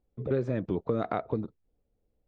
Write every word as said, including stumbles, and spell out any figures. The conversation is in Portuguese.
Por exemplo, quando, a- quando